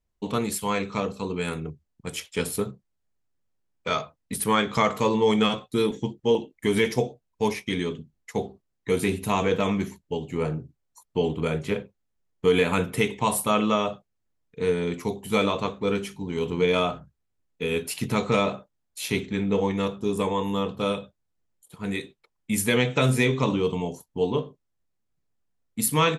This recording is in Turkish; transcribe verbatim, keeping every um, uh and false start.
Sultan İsmail Kartal'ı beğendim açıkçası. Ya İsmail Kartal'ın oynattığı futbol göze çok hoş geliyordu. Çok göze hitap eden bir futbolcu ben, futboldu bence. Böyle hani tek paslarla e, çok güzel ataklara çıkılıyordu veya e, tiki taka şeklinde oynattığı zamanlarda hani izlemekten zevk alıyordum o futbolu. İsmail